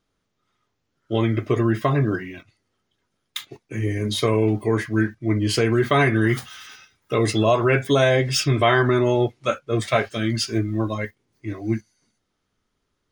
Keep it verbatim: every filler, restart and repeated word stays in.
wanting to put a refinery in. And so, of course, re- when you say refinery, there was a lot of red flags, environmental, that, those type things. And we're like, you know, we